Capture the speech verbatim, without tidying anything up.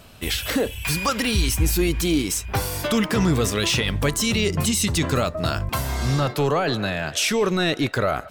Ха, взбодрись, не суетись. Только мы возвращаем потери десятикратно. Натуральная черная икра.